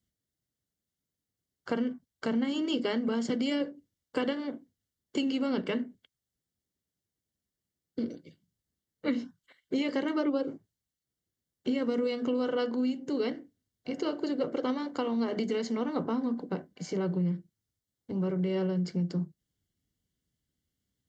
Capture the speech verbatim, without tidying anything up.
Karena karena ini kan bahasa dia kadang tinggi banget kan? Mhm. Iya karena baru baru iya baru yang keluar lagu itu kan. Itu aku juga pertama kalau nggak dijelasin orang nggak paham aku Kak, isi lagunya. Yang baru dia launching itu.